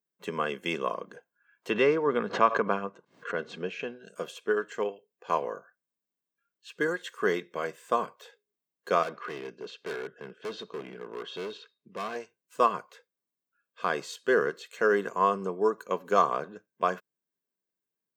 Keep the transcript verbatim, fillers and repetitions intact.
to my vlog. Today we're going to talk about transmission of spiritual power. Spirits create by thought. God created the spirit and physical universes by thought. High spirits carried on the work of God by